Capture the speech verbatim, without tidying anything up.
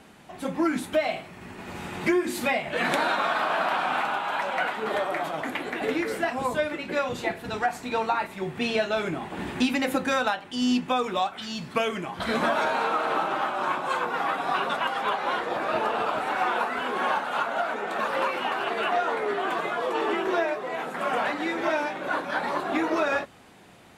to Bruce Bear, Goose Bear. If you've slept with so many girls yet for the rest of your life, you'll be a loner. Even if a girl had Ebola, Eboner.